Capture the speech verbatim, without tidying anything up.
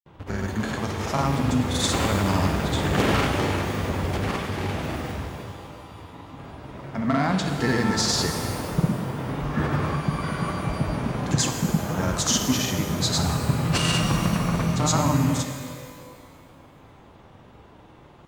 Waiting for a thousand square miles. Imagine a day in this city. This that excruciating sound. Sounds